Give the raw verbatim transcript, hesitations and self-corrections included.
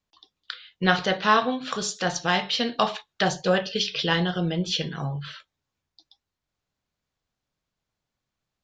Nach der Paarung frisst das Weibchen oft das deutlich kleinere Männchen auf.